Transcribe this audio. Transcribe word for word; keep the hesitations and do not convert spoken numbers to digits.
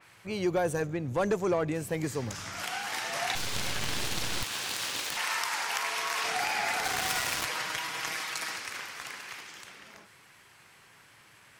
You guys have been wonderful audience. Thank you so much.